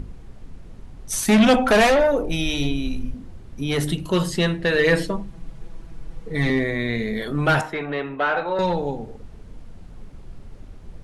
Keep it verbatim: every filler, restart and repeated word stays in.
Sí lo creo y, y estoy consciente de eso. Eh, más sin embargo,